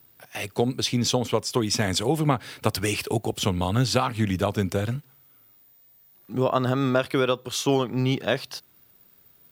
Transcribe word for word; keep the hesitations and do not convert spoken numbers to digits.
hij komt misschien soms wat stoïcijns over, maar dat weegt ook op zo'n man. Hè. Zagen jullie dat intern? Ja, aan hem merken we dat persoonlijk niet echt.